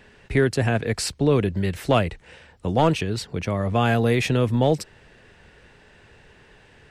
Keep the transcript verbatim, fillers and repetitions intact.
appeared to have exploded mid-flight. The launches, which are a violation of multi